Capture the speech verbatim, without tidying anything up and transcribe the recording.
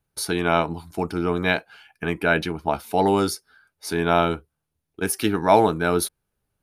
So, you know, I'm looking forward to doing that and engaging with my followers. So, you know, let's keep it rolling. There was